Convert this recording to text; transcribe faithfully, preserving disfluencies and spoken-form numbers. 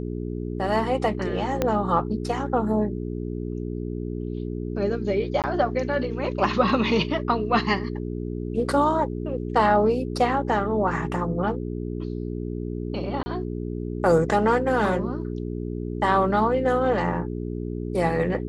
Tại tao thấy tao À, trẻ lâu họp với cháu tao hơn. rồi tâm sự với cháu xong cái nó đi mét lại ba mẹ ông bà. Không có, tao với cháu tao nó hòa đồng lắm. Vậy hả? Ừ, tao nói nó là Ủa? Tao nói nó là giờ